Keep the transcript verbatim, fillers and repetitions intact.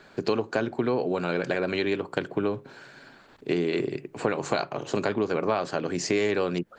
de todos los cálculos, o bueno, la, la gran mayoría de los cálculos, eh, fueron, fue- son cálculos de verdad, o sea, los hicieron y